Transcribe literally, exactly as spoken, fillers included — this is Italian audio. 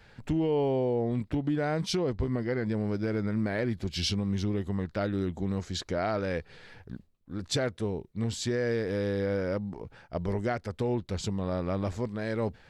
tuo, un tuo bilancio e poi magari andiamo a vedere nel merito. Ci sono misure come il taglio del cuneo fiscale. Certo non si è eh, abrogata, tolta insomma la, la, la Fornero,